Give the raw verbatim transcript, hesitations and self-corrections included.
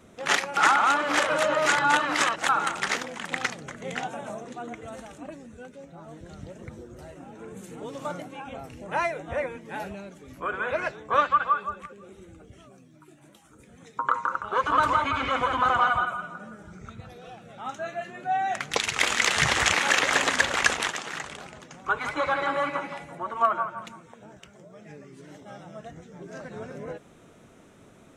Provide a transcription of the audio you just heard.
Magistri